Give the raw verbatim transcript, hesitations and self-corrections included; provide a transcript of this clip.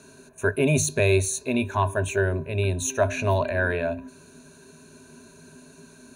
for any space, any conference room, any instructional area.